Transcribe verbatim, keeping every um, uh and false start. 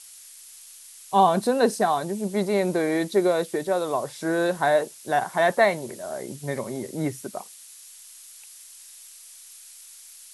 哦，真的像，就是毕竟对于这个学校的老师还来还来带你的那种意意思吧。